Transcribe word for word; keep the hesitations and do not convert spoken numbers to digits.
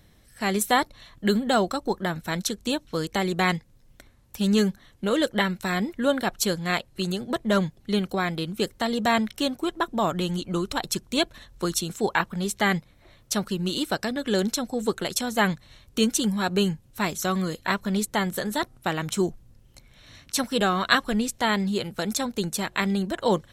Khalilzad đứng đầu các cuộc đàm phán trực tiếp với Taliban. Thế nhưng, nỗ lực đàm phán luôn gặp trở ngại vì những bất đồng liên quan đến việc Taliban kiên quyết bác bỏ đề nghị đối thoại trực tiếp với chính phủ Afghanistan, trong khi Mỹ và các nước lớn trong khu vực lại cho rằng tiến trình hòa bình phải do người Afghanistan dẫn dắt và làm chủ. Trong khi đó, Afghanistan hiện vẫn trong tình trạng an ninh bất ổn